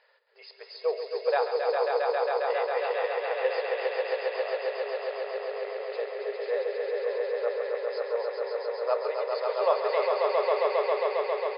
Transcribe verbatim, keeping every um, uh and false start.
di spessore.